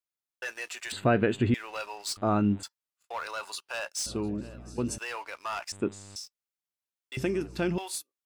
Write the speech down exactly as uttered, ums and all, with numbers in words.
Then they introduce five extra hero levels and forty levels of pets. So once they all get maxed, that's... Do you think that Town Hall's